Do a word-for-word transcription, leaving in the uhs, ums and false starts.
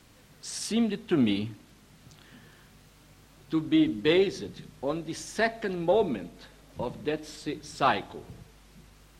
seemed to me to be based on the second moment of that cycle,